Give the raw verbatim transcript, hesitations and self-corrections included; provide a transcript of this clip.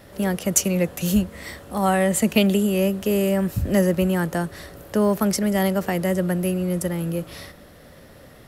इतनी आँखें अच्छी नहीं लगती, और सेकेंडली ये है कि नज़र भी नहीं आता। तो फंक्शन में जाने का फ़ायदा है जब बंदे ही नहीं नज़र आएंगे।